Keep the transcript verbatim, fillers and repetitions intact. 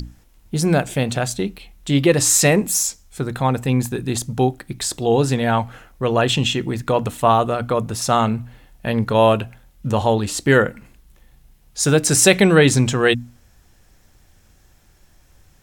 Isn't that fantastic? Do you get a sense for the kind of things that this book explores in our relationship with God the Father, God the Son, and God the Holy Spirit? So that's the second reason to read.